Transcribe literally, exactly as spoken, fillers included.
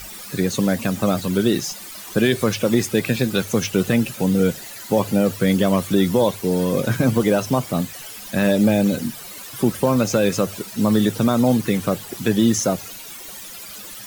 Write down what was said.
tre som jag kan ta med som bevis. För det är det första, visst det är kanske inte det första du tänker på när du vaknar upp i en gammal flygbas på, på gräsmattan. Eh, men fortfarande så är det så att man vill ju ta med någonting för att bevisa att